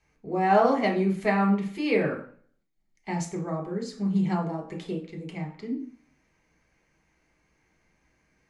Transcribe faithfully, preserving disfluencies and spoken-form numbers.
"Well, have you found fear?" asked the robbers when he held out the cake to the captain.